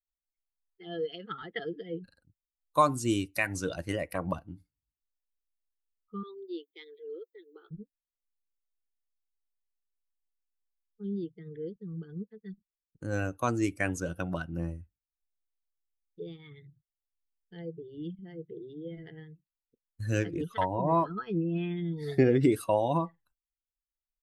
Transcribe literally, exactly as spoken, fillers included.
Ừ, em hỏi thử đi. Con gì càng rửa thì lại càng bẩn? Con gì càng rửa càng bẩn? Con gì càng rửa càng bẩn hả ta? Ờ, con gì càng rửa càng bẩn này. Dạ, yeah. hơi bị hơi bị uh, hơi, hơi bị, bị khó nha. Hơi bị khó.